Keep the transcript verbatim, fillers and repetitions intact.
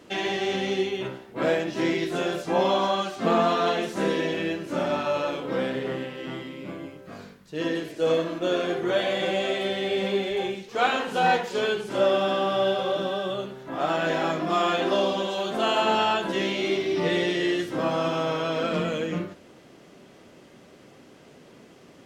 When Jesus washed my sins away, 'tis done the great transactions done. I am my Lord's and He is mine.